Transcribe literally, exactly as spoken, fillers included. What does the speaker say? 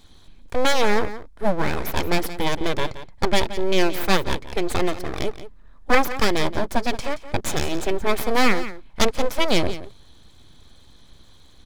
The mayor, who was, it must be admitted, a bit near-sighted congenitally, was unable to detect the change in personnel, and continued,